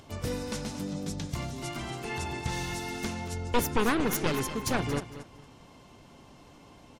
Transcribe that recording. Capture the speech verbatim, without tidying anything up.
Esperamos que al escucharlo